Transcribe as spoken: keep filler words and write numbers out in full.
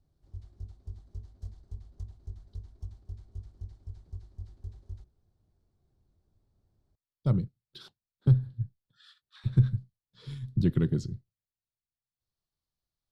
También. Yo creo que sí.